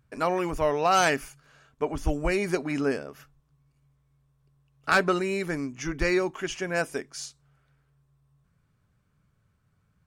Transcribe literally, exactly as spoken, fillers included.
not only with our life, but with the way that we live. I believe in Judeo-Christian ethics.